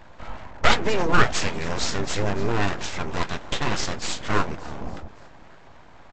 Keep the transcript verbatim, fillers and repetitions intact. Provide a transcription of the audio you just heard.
I've been watching you since you emerged from that accursed stronghold.